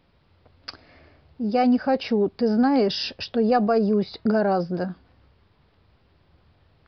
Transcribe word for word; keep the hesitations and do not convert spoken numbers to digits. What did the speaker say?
Я не хочу, ты знаешь, что я боюсь гораздо.